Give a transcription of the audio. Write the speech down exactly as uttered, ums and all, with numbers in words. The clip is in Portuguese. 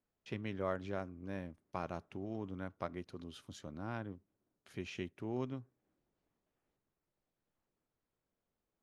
Achei melhor já, né, parar tudo, né? Paguei todos os funcionários, fechei tudo.